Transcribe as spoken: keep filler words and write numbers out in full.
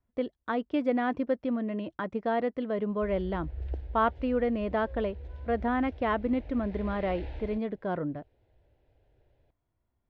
ത്തിൽ ഐക്യജനാധിപത്യമുന്നണി അധികാരത്തിൽ വരുമ്പോഴെല്ലാം പാർട്ടിയുടെ നേതാക്കളെ പ്രധാന ക്യാബിനറ്റ് മന്ത്രിമാരായി തിരഞ്ഞെടുക്കാറുണ്ട്